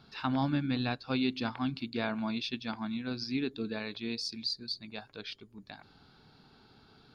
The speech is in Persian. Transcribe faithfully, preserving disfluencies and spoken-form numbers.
تمام ملت‌های جهان که گرمایش جهانی را زیر دو درجه سلسیوس نگه داشته بودند